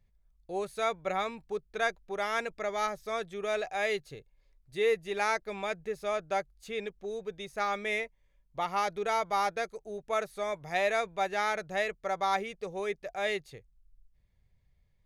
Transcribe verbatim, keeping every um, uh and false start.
ओसब ब्रह्मपुत्रक पुरान प्रवाहसँ जुड़ल अछि जे जिलाक मध्यसँ दक्षिण पूब दिशामे बहादुराबादक ऊपरसँ भैरब बजार धरि प्रवाहित होइत अछि।